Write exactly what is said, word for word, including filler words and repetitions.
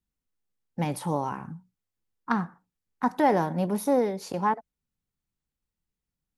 没错啊。啊啊，对了，你不是喜欢